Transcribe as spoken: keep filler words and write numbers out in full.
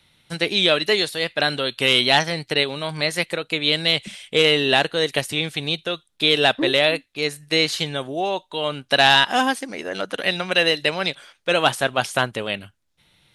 Y ahorita yo estoy esperando que ya entre unos meses creo que viene el arco del Castillo Infinito, que la pelea que es de Shinobu contra... Ah, se me ha ido el otro, el nombre del demonio, pero va a estar bastante bueno.